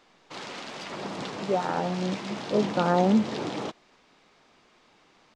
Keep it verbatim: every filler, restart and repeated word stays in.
Yeah, it's fine.